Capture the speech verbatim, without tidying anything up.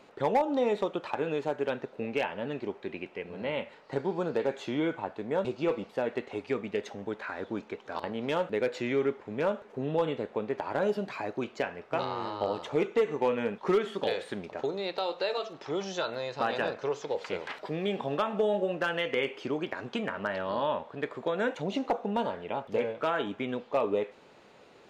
병원 내에서도 다른 의사들한테 공개 안 하는 기록들이기 때문에 음. 대부분은 내가 진료를 받으면 대기업 입사할 때 대기업이 내 정보를 다 알고 있겠다, 아니면 내가 진료를 보면 공무원이 될 건데 나라에선 다 알고 있지 않을까? 아. 어, 절대 그거는 그럴 수가 네. 없습니다. 본인이 따로 떼가지고 보여주지 않는 이상에는 맞아. 그럴 수가 없어요. 네. 국민건강보험공단에 내 기록이 남긴 남아요. 음. 근데 그거는 정신과뿐만 아니라 네. 내과, 이비인후과, 외과